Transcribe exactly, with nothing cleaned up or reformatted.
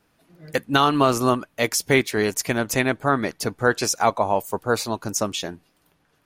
Non-Muslim expatriates can obtain a permit to purchase alcohol for personal consumption.